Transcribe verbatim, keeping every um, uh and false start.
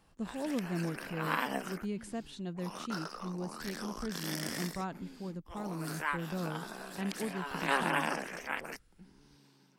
The whole of them were killed, with the exception of their chief, who was taken prisoner and brought before the Parliament of Bordeaux and ordered to be hanged.